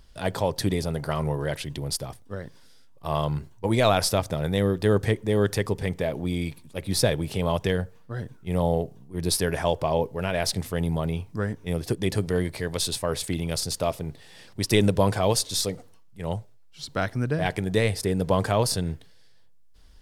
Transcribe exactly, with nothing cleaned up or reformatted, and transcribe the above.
I call it two days on the ground where we're actually doing stuff. Right. Um, but we got a lot of stuff done, and they were they were they were tickled pink that we, like you said, we came out there. Right. You know, we were just there to help out. We're not asking for any money. Right. You know, they took, they took very good care of us as far as feeding us and stuff, and we stayed in the bunkhouse, just like you know, just back in the day. Back in the day, stayed in the bunkhouse, and